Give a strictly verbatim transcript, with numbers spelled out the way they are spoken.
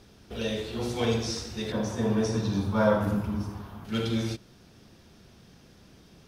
Like your phones, they can send messages via Bluetooth. Bluetooth